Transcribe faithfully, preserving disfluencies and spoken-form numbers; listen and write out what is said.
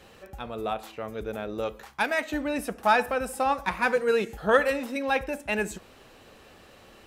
I'm a lot stronger than I look. I'm actually really surprised by this song. I haven't really heard anything like this, and it's